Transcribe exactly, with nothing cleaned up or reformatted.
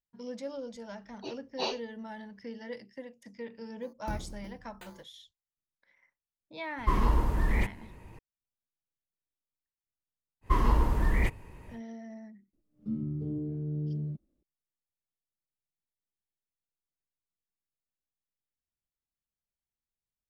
ılıcıl ılıcıl akan ılık ığdır ırmağının kıyıları kırık tıkır ığırıp ağaçlarıyla kaplıdır. Yani yani. Ee,